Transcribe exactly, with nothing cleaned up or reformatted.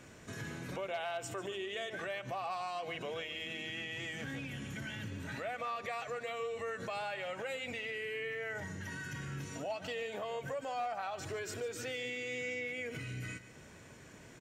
But as for me and Grandpa, we believe Grandma got run over by a reindeer walking home from our house Christmas Eve.